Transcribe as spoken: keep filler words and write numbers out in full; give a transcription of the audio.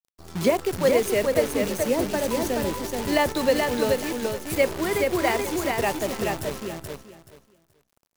ya que puede ya ser puede perjudicial para tu salud. La tuberculosis se puede curar si se trata a tiempo.